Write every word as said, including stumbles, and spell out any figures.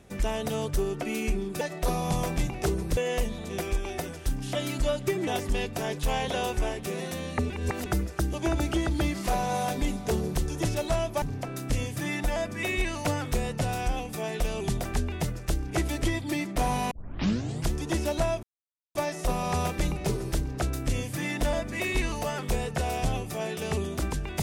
I no go be back up into pain. Sure you go give us make I try love again. Oh baby give me five minutes to this your love. If it not be you I'm better off I love. If you give me five to this your love I saw me. If it not be you I'm better off I love.